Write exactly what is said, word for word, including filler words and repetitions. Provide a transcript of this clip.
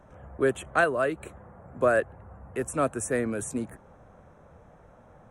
which I like, but it's not the same as sneak